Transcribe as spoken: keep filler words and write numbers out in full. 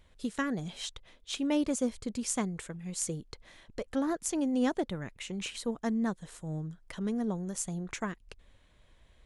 He vanished. She made as if to descend from her seat, but glancing in the other direction she saw another form coming along the same track.